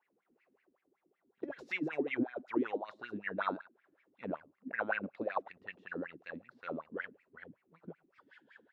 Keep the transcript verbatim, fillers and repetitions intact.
In a season where you have three losses and you're not, you know, you're not in playoff contention or anything. So, right, right. Okay.